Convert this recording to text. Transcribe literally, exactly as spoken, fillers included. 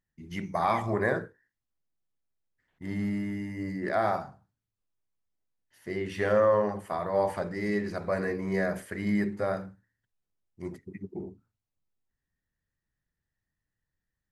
de barro, né? E ah, feijão, farofa deles, a bananinha frita, entendeu?